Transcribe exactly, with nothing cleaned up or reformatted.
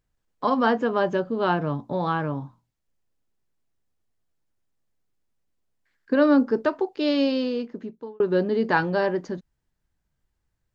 어, 맞아, 맞아. 그거 알아. 어, 알아. 그러면 그 떡볶이 그 비법을 며느리도 안 가르쳐